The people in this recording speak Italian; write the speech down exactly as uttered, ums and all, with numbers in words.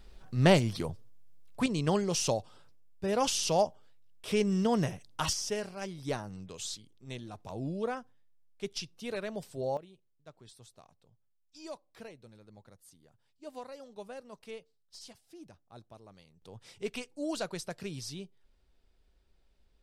meglio. Quindi non lo so, però so che non è asserragliandosi nella paura che ci tireremo fuori da questo stato. Io credo nella democrazia. Io vorrei un governo che si affida al Parlamento e che usa questa crisi